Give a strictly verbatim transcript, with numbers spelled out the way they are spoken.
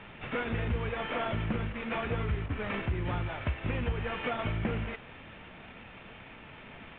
Girl, you know you're from twenty, now you're twenty-one. Me know you're from twenty.